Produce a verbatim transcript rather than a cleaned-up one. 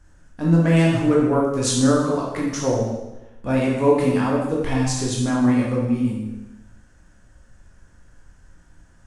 And the man who had worked this miracle of control by invoking out of the past his memory of a meeting